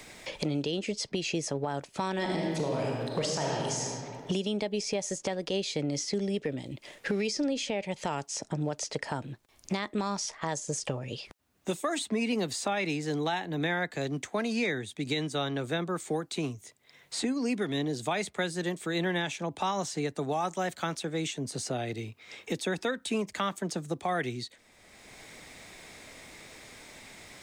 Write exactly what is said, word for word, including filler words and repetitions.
an endangered species of wild fauna and flora, or CITES. Leading WCS's delegation is Sue Lieberman, who recently shared her thoughts on what's to come. Nat Moss has the story. The first meeting of CITES in Latin America in twenty years begins on November fourteenth. Sue Lieberman is Vice President for International Policy at the Wildlife Conservation Society. It's her thirteenth Conference of the Parties.